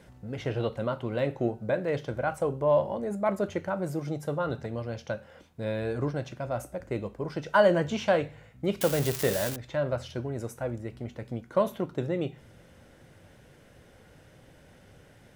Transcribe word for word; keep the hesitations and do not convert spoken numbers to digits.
Myślę, że do tematu lęku będę jeszcze wracał, bo on jest bardzo ciekawy, zróżnicowany. Tutaj można jeszcze y, różne ciekawe aspekty jego poruszyć, ale na dzisiaj niech to będzie tyle. Chciałem Was szczególnie zostawić z jakimiś takimi konstruktywnymi